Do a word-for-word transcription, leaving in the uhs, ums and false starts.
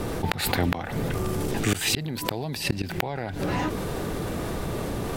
Пустой бар. За соседним столом сидит пара